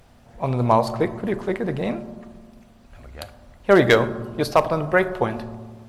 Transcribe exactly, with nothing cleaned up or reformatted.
On the mouse click, could you click it again? There we go. Here we go. You stopped on the breakpoint.